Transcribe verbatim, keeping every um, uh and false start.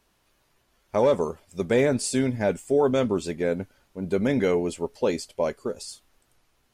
However, the band soon had four members again when Domingo was replaced by Chris.